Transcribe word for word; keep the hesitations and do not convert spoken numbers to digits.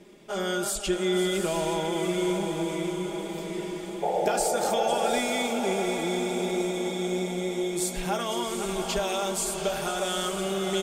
از که ایرانی دست خالی نیست، هر آن کس به حرم